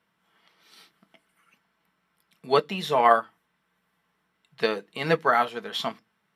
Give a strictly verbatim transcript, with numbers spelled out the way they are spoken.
What these are, the in the browser, there's some